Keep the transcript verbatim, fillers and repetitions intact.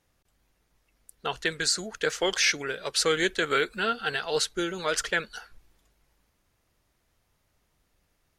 Nach dem Besuch der Volksschule absolvierte Wölkner eine Ausbildung als Klempner.